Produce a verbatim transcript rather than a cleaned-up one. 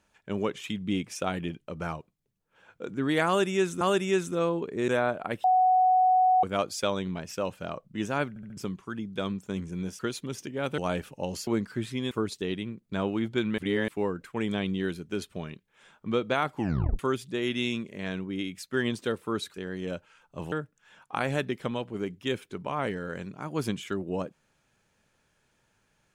and what she'd be excited about. The reality is, the reality is though, is that I can't without selling myself out, because I've done some pretty dumb things in this Christmas together. Life also, when Christina first dating, now we've been married for twenty-nine years at this point, but back when we were first dating and we experienced our first area of her, I had to come up with a gift to buy her, and I wasn't sure what.